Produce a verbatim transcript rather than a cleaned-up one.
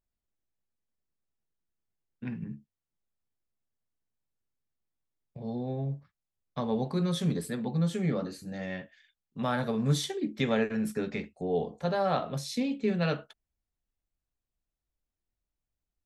うんうん。おー。あ、まあ、僕の趣味ですね。僕の趣味はですね、まあなんか無趣味って言われるんですけど結構、ただ、まあ、強いて言うなら